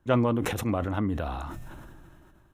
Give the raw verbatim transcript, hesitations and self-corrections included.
장관도 계속 말을 합니다.